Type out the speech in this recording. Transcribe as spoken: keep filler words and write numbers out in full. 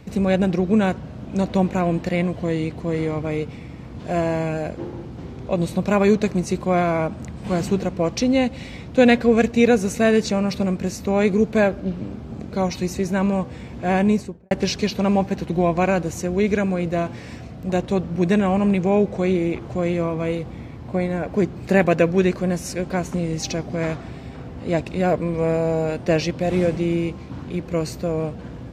Imamo jedna drugu na, na tom pravom terenu koji, koji ovaj, e, odnosno pravoj utakmici koja, koja sutra počinje. To je neka uvertira za sledeće, ono što nam predstoji. Grupe, kao što i svi znamo, e, nisu preteške, što nam opet odgovara da se uigramo i da, da to bude na onom nivou koji, koji, ovaj, koji, na, koji treba da bude i koji nas kasnije isčekuje jak, ja, teži period i, i prosto